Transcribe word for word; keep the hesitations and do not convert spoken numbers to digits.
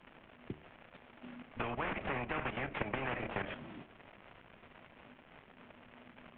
The weight in W can be negative.